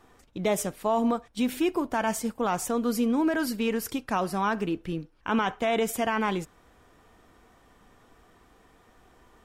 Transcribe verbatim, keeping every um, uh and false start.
e, dessa forma, dificultar a circulação dos inúmeros vírus que causam a gripe. A matéria será analisada